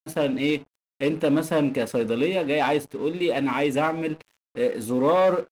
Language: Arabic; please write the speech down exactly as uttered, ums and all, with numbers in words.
مثلًا إيه، أنت مثلًا كصيدلية جاي عايز تقول لي أنا عايز أعمل آآ زرار